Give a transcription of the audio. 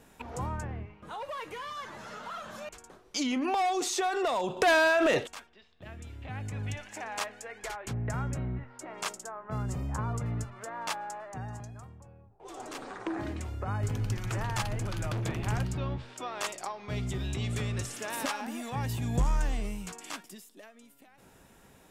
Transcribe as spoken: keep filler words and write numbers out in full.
Why? Oh my god! Oh, emotional damage! Just let me pack up your past. I got your diamonds and chains. I'm running out with the ride. Ain't nobody tonight. Pull up and have some fun. I'll make you leave in the side. Tell me what you want. Just let me pack.